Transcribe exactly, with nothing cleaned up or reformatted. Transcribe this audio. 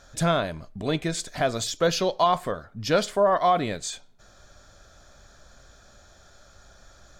Time, Blinkist has a special offer just for our audience.